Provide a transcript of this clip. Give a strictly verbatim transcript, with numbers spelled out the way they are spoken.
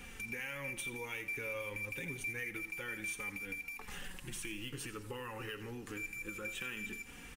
down to like um, I think it was negative thirty something. You see, you can see the bar on here moving as I change it.